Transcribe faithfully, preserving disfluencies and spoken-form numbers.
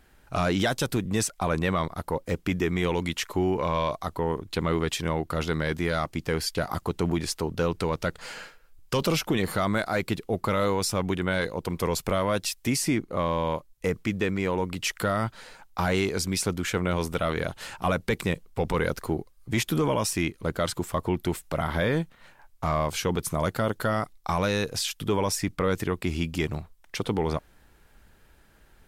Ja ťa tu dnes ale nemám ako epidemiologičku, ako ťa majú väčšinou každé médiá a pýtajú sa ťa, ako to bude s tou deltou a tak. To trošku necháme, aj keď okrajovo sa budeme aj o tomto rozprávať. Ty si uh, epidemiologička aj v zmysle duševného zdravia. Ale pekne po poriadku. Vyštudovala si lekárskú fakultu v Prahe, a všeobecná lekárka, ale študovala si prvé tri roky hygienu. Čo to bolo za...